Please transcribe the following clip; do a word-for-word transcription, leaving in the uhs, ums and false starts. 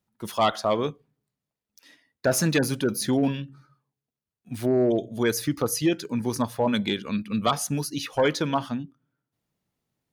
gefragt habe. Das sind ja Situationen, wo, wo jetzt viel passiert und wo es nach vorne geht. Und, und was muss ich heute machen,